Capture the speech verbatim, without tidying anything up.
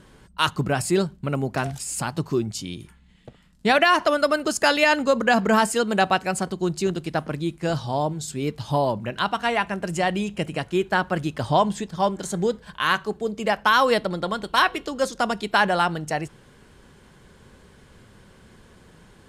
Aku berhasil menemukan satu kunci. Ya udah teman-temanku sekalian, gue udah berhasil mendapatkan satu kunci untuk kita pergi ke Home Sweet Home. Dan apakah yang akan terjadi ketika kita pergi ke Home Sweet Home tersebut? Aku pun tidak tahu ya teman-teman. Tetapi tugas utama kita adalah mencari